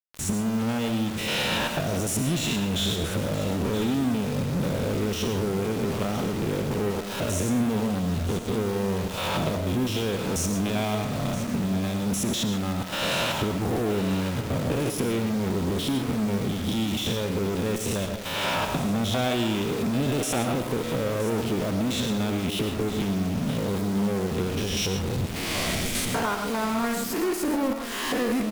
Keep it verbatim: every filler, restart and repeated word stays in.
найзасвідченіших в Україні, якщо говорити правду, про землеробітника. Тобто дуже земля насичена вибуховими пристроями, вибухівками, які ще доведеться, на жаль, не до самих років, а більше навіть потім розмовити. Так, на